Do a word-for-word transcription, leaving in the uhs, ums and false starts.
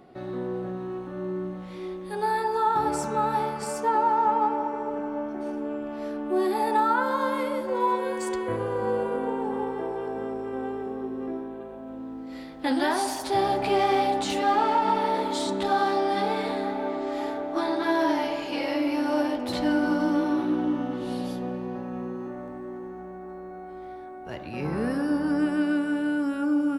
And I still get trashed, darling, when I hear your tunes. But you